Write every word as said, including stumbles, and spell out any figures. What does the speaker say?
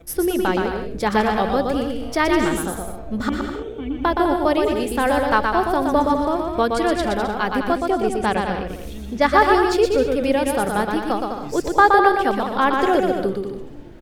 ସୁମିବାୟୁ ଯାହାର ଅବଧି ଚାରି ମାସ ପାଗ ଉପରେ ବିଶାଳ ତାପ ସମ୍ବହକ ବଜ୍ରଝଡ଼ ଆଧିପତ୍ୟ ବିସ୍ତାର କରେ, ଯାହା ହେଉଛି ପୃଥିବୀର ସର୍ବାଧିକ ଉତ୍ପାଦନକ୍ଷମ ଆର୍ଦ୍ର ଋତୁ।